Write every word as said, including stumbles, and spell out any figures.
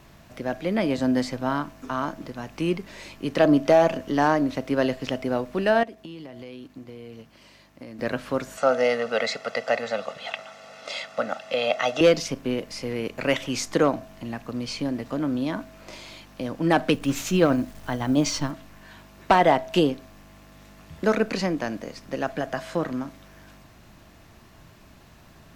Activa plena y es donde se va a debatir y tramitar la iniciativa legislativa popular y la ley de, de refuerzo de deudores hipotecarios del Gobierno. Bueno, eh, ayer se, se registró en la Comisión de Economía eh, una petición a la mesa para que los representantes de la plataforma